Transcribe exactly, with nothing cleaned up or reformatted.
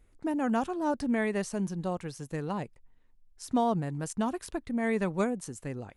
Men are not allowed to marry their sons and daughters as they like. Small men must not expect to marry their words as they like.